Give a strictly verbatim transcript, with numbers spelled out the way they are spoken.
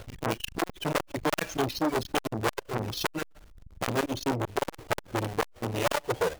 If you speak too much, you can actually see this getting wet in the center, and then you see the dark getting wet in the alcohol.